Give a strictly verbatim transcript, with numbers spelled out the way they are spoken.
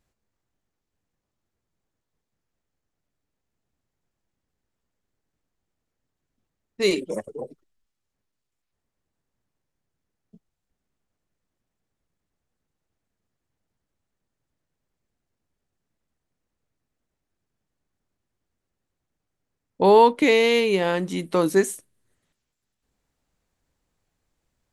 Sí, ok, Angie, entonces,